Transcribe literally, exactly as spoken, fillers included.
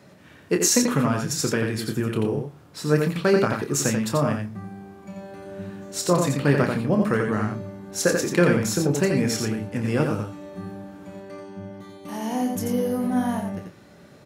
It synchronises Sibelius with your D A W so they can play back at the same time. Starting playback in one program sets it going simultaneously in the other.